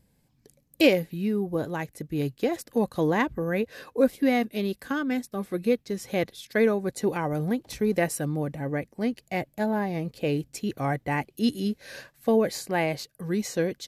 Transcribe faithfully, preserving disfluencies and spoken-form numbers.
If you would like to be a guest or collaborate, or if you have any comments, don't forget, just head straight over to our link tree. That's a more direct link at linktr.ee forward slash research